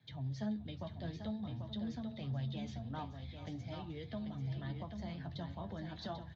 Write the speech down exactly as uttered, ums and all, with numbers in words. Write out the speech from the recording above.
重申美國對東盟中心地位嘅承諾，並且與東盟同埋國際合作夥伴合作。